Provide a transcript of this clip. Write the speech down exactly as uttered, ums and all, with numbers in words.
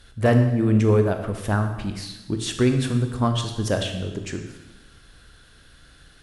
Then you enjoy that profound peace which springs from the conscious possession of the truth.